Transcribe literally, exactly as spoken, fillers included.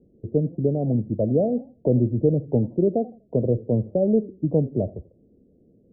Son chilenas municipalidades con decisiones concretas, con responsables y con plazos.